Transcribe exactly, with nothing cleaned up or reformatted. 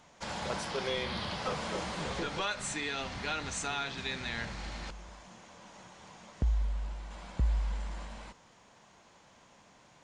What's the name of the... The butt seal. Gotta massage it in there.